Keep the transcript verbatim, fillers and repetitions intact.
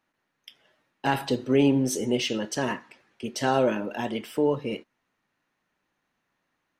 After Bream's initial attack, Guittaro added four hits.